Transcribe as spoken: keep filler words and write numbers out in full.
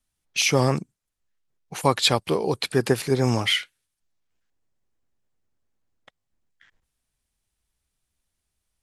Şu an ufak çaplı o tip hedeflerim var.